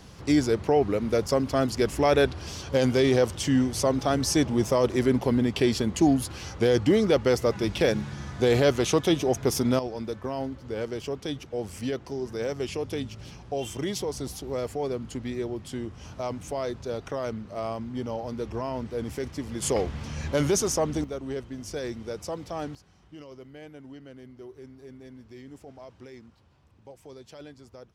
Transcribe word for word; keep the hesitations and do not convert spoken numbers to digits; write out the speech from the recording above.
is a problem that sometimes get flooded and they have to sometimes sit without even communication tools. They're doing the best that they can. They have a shortage of personnel on the ground. They have a shortage of vehicles. They have a shortage of resources to, uh, for them to be able to um, fight uh, crime, um, you know, on the ground, and effectively so. And this is something that we have been saying, that sometimes, you know, the men and women in the in, in, in the uniform are blamed, but for the challenges that